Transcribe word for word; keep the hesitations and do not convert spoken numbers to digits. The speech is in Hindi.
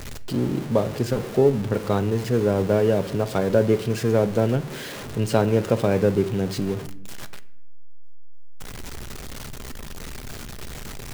कि बाकी सबको भड़काने से ज़्यादा या अपना फ़ायदा देखने से ज़्यादा ना इंसानियत का फ़ायदा देखना चाहिए।